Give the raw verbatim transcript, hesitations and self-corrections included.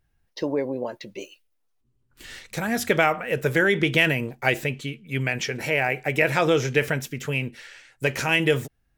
to where we want to be. Can I ask about, at the very beginning, I think you, you mentioned, hey, I, I get how those are different between the kind of